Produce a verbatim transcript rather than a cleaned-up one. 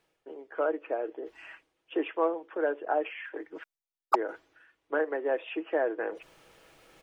این کار کرده. چشمام پر از اشک شد. من مگر چی کردم؟